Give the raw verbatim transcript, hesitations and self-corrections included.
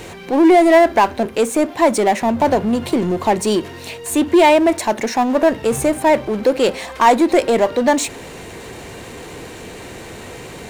পুরুলিয়া জেলার প্রাক্তন এসএফআই জেলা সম্পাদক নিখিল মুখার্জি। সিপিআইএম এর ছাত্র সংগঠন এসএফআই এর উদ্যোগে আয়োজিত এই রক্তদান